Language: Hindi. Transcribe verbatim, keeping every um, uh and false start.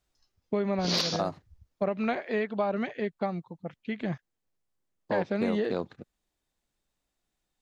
कोई मना नहीं करेगा। हाँ। और अपने एक बार में एक काम को कर, ठीक है? ऐसा ओके नहीं ये। Okay okay.